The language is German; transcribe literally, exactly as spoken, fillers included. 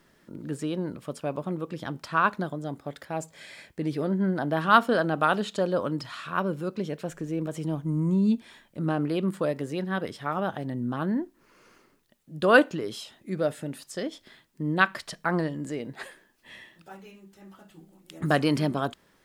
gesehen, vor zwei Wochen, wirklich am Tag nach unserem Podcast, bin ich unten an der Havel, an der Badestelle und habe wirklich etwas gesehen, was ich noch nie in meinem Leben vorher gesehen habe. Ich habe einen Mann, deutlich über fünfzig, nackt angeln sehen. Bei den Temperaturen. Jetzt. Bei den Temperaturen.